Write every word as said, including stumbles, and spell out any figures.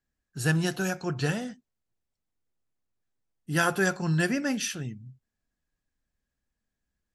Ze mě to jako jde. Já to jako nevymýšlím.